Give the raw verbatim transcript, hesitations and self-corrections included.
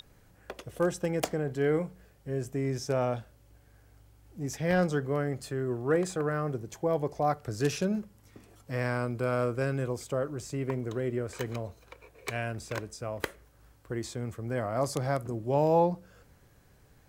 The first thing it's going to do is these, uh, these hands are going to race around to the twelve o'clock position, and uh, then it'll start receiving the radio signal and set itself pretty soon from there. I also have the wall